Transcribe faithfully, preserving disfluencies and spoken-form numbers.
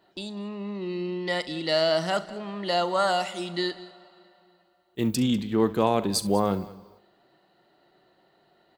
Inna ilahakum lawahid. Indeed, your God is one.